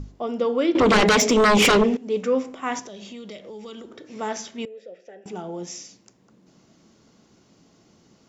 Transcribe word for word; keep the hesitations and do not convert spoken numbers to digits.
On the way to their destination, they drove past a hill that overlooked vast fields of sunflowers.